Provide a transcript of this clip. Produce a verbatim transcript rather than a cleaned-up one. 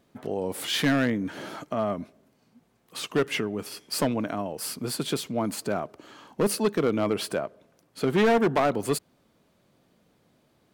of sharing um, Scripture with someone else. This is just one step. Let's look at another step. So if you have your Bibles, let's